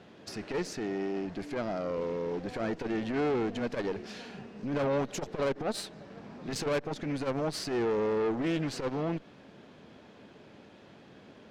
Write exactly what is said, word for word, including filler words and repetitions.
ces caisses et de faire, euh, de faire un état des lieux euh, du matériel. Nous n'avons toujours pas de réponse. Les seules réponses que nous avons, c'est euh, oui, nous savons.